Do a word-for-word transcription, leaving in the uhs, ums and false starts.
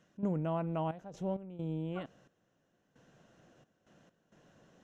หนูนอนน้อยค่ะช่วงนี้